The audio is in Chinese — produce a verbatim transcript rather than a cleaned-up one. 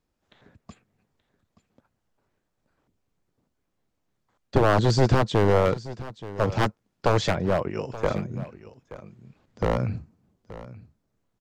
对啊，就是他觉得，就是他觉得，哦，他都想要有这样子，要有这样子，对对。